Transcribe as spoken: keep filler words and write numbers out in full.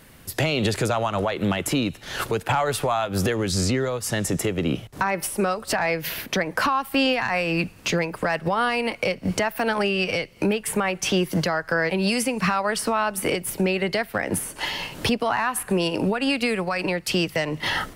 pain just because I want to whiten my teeth. With Power Swabs, there was zero sensitivity. I've smoked, I've drank coffee, I drink red wine. It definitely, it makes my teeth darker. And using Power Swabs, it's made a difference. People ask me, what do you do to whiten your teeth? And